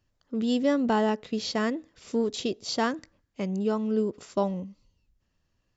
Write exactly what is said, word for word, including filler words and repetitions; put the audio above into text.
Vivian Balakrishnan Foo Chee San and Yong Lew Foong